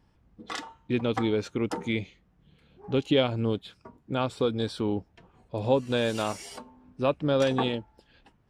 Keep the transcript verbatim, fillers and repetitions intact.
jednotlivé skrutky dotiahnuť. Následne sú hodné na zatmelenie.